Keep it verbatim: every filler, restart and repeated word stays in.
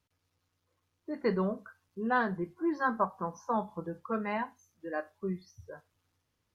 C'était donc l'un des plus importants centres de commerce de la Prusse.